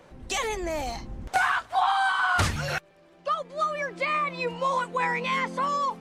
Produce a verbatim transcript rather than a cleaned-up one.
Get in there! Go blow your dad, you mullet-wearing asshole!